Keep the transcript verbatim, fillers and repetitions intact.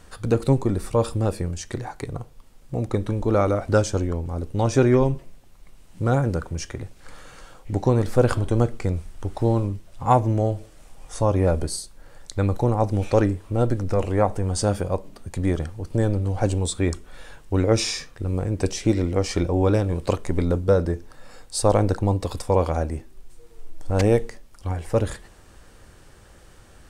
بدك تنقل الفراخ ما في مشكلة، حكينا ممكن تنقل على إحدى عشر يوم، على اثني عشر يوم ما عندك مشكلة. بكون الفرخ متمكن، بكون عظمه صار يابس. لما يكون عظمه طري ما بيقدر يعطي مسافة كبيرة، واثنين انه حجمه صغير. والعش لما انت تشيل العش الاولاني وتركب اللبادة صار عندك منطقة فراغ عالية، فهيك راح الفرخ